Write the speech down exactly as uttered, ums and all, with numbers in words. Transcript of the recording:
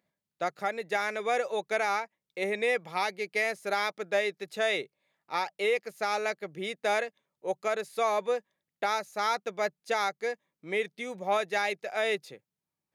तखन जानवर ओकरा एहने भाग्यकेँ श्राप दैत छै आ एक सालक भीतर ओकर सब टा सात बच्चाक मृत्यु भऽ जाइत अछि।